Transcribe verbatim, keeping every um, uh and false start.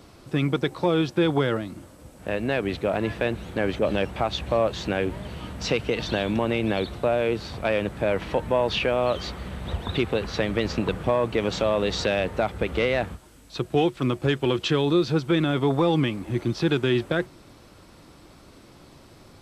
Thing but the clothes they're wearing. Uh, nobody's got anything. Nobody's got no passports, no tickets, no money, no clothes. I own a pair of football shorts. People at Saint Vincent de Paul give us all this uh, dapper gear. Support from the people of Childers has been overwhelming, who consider these back